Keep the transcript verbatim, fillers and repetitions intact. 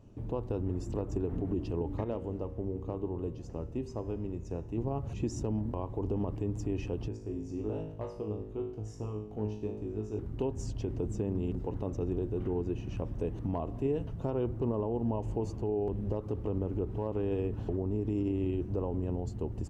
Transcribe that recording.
Toate administrațiile publice locale, având acum un cadru legislativ, să avem inițiativa și să acordăm atenție și acestei zile, astfel încât să conștientizeze toți cetățenii importanța zilei de douăzeci și șapte martie, care până la urmă a fost o dată premergătoare unirii de la o mie nouă sute optsprezece.